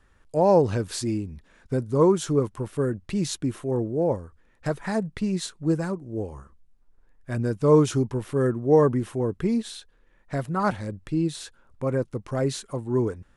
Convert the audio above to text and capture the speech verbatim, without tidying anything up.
All have seen that those who have preferred peace before war have had peace without war, and that those who preferred war before peace have not had peace, but at the price of ruin.